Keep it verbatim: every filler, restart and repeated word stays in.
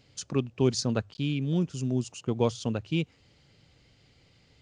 produtores são daqui, muitos músicos que eu gosto são daqui.